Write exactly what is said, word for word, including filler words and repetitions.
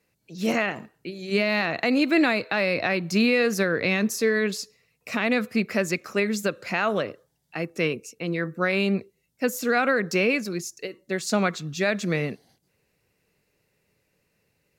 Yeah, yeah. And even I, I, ideas or answers kind of because it clears the palate, I think, in your brain. Because throughout our days, we it, there's so much judgment.